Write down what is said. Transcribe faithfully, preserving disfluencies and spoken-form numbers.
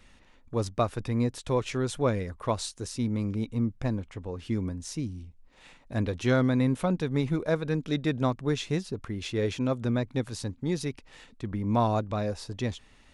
was buffeting its tortuous way across the seemingly impenetrable human sea, and a German in front of me who evidently did not wish his appreciation of the magnificent music to be marred by a suggestion